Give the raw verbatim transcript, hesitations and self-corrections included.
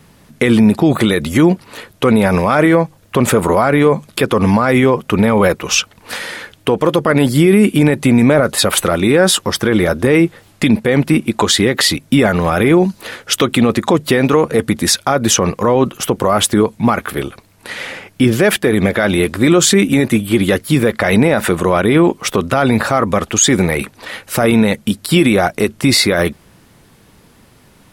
ελληνικού γλεντιού τον Ιανουάριο, τον Φεβρουάριο και τον Μάιο του νέου έτους. Το πρώτο πανηγύρι είναι την ημέρα της Αυστραλίας, Australia Day, την πέμπτη εικοστή έκτη Ιανουαρίου, στο κοινοτικό κέντρο επί της Addison Road στο προάστιο Markville. Η δεύτερη μεγάλη εκδήλωση είναι την Κυριακή δεκαεννέα Φεβρουαρίου στο Darling Harbour του Σίδνεϊ. Θα είναι η κύρια ετήσια